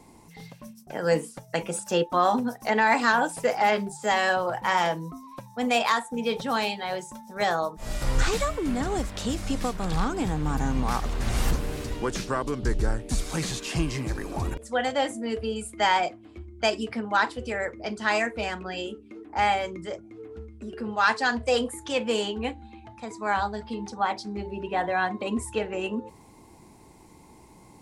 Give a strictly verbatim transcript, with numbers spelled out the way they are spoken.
it was like a staple in our house. And so um, when they asked me to join, I was thrilled. I don't know if cave people belong in a modern world. What's your problem, big guy? This place is changing everyone. It's one of those movies that that you can watch with your entire family, and you can watch on Thanksgiving, because we're all looking to watch a movie together on Thanksgiving.